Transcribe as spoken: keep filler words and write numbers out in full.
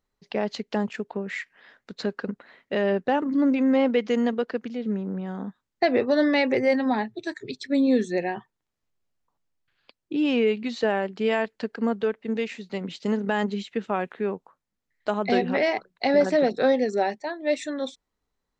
Gerçekten çok hoş bu takım. Ee, ben bunun bir M bedenine bakabilir miyim ya? Tabii bunun meyveleri var. Bu takım iki bin yüz lira. İyi, güzel. Diğer takıma dört bin beş yüz demiştiniz. Bence hiçbir farkı yok. Daha da E, ha- ve evet güzel evet duruyor. öyle zaten ve şunu da